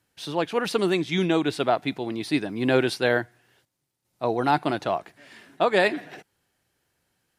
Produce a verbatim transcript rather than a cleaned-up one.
So like, what are some of the things you notice about people when you see them? You notice they're, oh, we're not going to talk. Okay.